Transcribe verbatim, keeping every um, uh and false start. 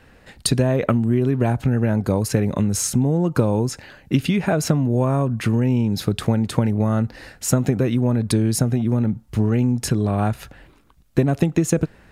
Today, I'm really wrapping around goal setting on the smaller goals. If you have some wild dreams for twenty twenty-one, something that you want to do, something you want to bring to life, then I think this episode